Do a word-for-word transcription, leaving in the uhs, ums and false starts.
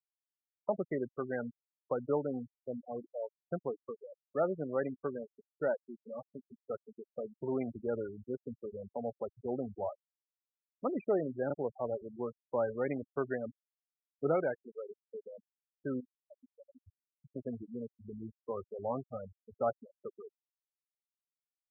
complicated programs by building them out of simpler programs. Rather than writing programs from scratch, we can often construct them just by gluing together existing programs, almost like building blocks. Let me show you an example of how that would work by writing a program without actually writing a program to two things that Unix has been used for for a long time, is document preparation.